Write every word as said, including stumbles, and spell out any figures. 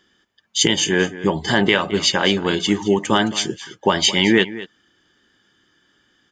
现时咏叹调被狭义为几乎专指管弦乐